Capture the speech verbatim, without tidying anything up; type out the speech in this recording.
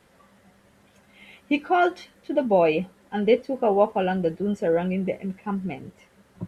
He called to the boy, and they took a walk along the dunes surrounding the encampment.